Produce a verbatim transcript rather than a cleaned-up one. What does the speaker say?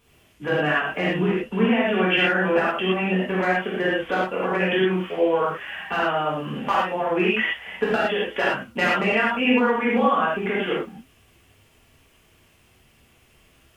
than that. And we we had to adjourn without doing the rest of the stuff that we're going to do for um, five more weeks. The budget's done. Now, it may not be where we want because we're